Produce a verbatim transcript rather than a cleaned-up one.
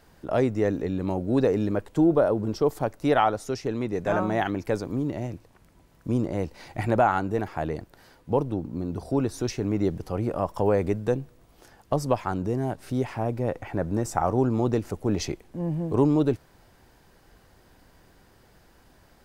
الايديا اللي موجوده اللي مكتوبه او بنشوفها كتير على السوشيال ميديا ده أوه. لما يعمل كذا، مين قال؟ مين قال؟ احنا بقى عندنا حاليا برضو من دخول السوشيال ميديا بطريقه قويه جدا اصبح عندنا في حاجه احنا بنسعى رول موديل في كل شيء. رول موديل